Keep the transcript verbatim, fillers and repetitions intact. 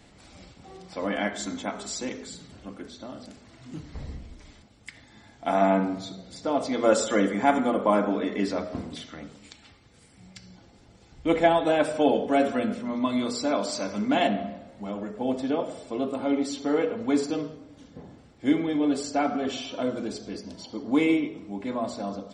Sorry, Acts in chapter six. Not a good start, is it? And starting at verse three, if you haven't got a Bible, it is up on the screen. Look out therefore, brethren, from among yourselves seven men, well reported of, full of the Holy Spirit and wisdom, whom we will establish over this business. But we will give ourselves up